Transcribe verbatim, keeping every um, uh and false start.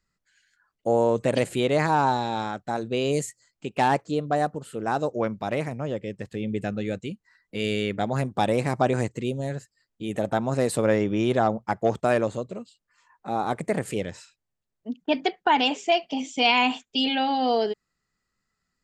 ¿O te refieres a tal vez que cada quien vaya por su lado o en parejas, ¿no? Ya que te estoy invitando yo a ti. Eh, vamos en parejas, varios streamers y tratamos de sobrevivir a, a costa de los otros. ¿A, a qué te refieres? ¿Qué te parece que sea estilo